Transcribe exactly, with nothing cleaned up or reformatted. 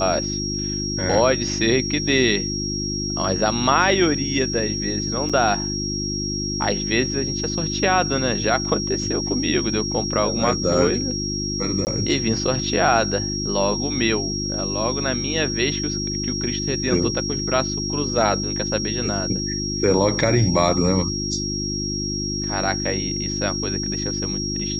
fácil. É. Pode ser que dê, mas a maioria das vezes não dá. Às vezes a gente é sorteado, né? Já aconteceu comigo de eu comprar alguma é verdade, coisa verdade. e vir sorteada. Logo o meu. É logo na minha vez que o, que o Cristo Redentor é. tá com os braços cruzados, não quer saber de nada. Você é logo carimbado, né, mano? Caraca, isso é uma coisa que deixa você muito triste,